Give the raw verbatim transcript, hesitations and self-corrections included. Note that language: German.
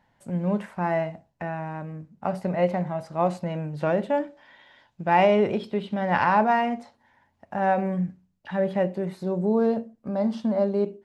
im Notfall ähm, aus dem Elternhaus rausnehmen sollte, weil ich durch meine Arbeit ähm, habe ich halt durch sowohl Menschen erlebt,